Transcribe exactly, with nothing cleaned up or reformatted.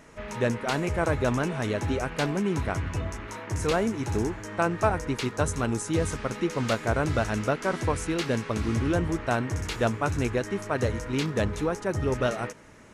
dan keanekaragaman hayati akan meningkat. Selain itu, tanpa aktivitas manusia seperti pembakaran bahan bakar fosil dan penggundulan hutan, dampak negatif pada iklim dan cuaca global akan